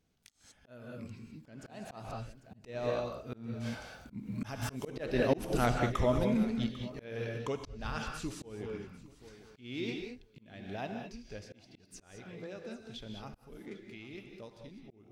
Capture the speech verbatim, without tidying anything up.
Ähm, ganz einfach. Der ähm, hat von Gott ja den Auftrag bekommen, äh, Gott nachzufolgen. Geh in ein Land, das ich dir zeigen werde, das ist ja Nachfolge, geh dorthin, wo